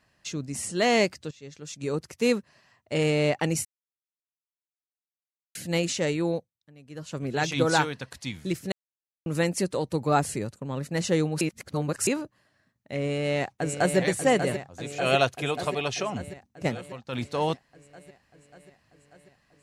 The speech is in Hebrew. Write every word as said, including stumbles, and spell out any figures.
שהוא דיסלקט, או שיש לו שגיאות כתיב. אני לפני שהיו, אני אגיד עכשיו מילה גדולה, לפני קונבנציות אורטוגרפיות, כלומר, לפני שהיו מוסיף כתוב בכתיב, אז זה בסדר. אז אי אפשר להתקיל אותך בלשון. כן. לא יכולת לטעות.